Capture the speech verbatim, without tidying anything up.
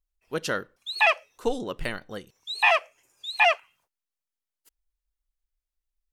which are cool, apparently.